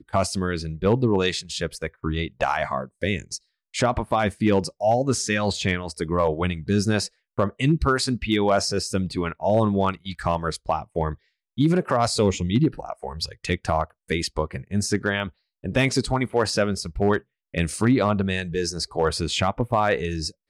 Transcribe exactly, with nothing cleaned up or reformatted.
customers and build the relationships that create diehard fans. Shopify fields all the sales channels to grow a winning business, from in-person P O S system to an all-in-one e-commerce platform, even across social media platforms like TikTok, Facebook, and Instagram. And thanks to twenty-four seven support and free on-demand business courses, Shopify is